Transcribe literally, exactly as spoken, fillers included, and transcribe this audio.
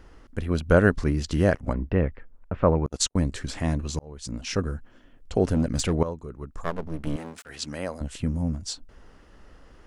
But he was better pleased yet when Dick, a fellow with a squint whose hand was always in the sugar, told him that Mister Wellgood would probably be in for his mail in a few moments.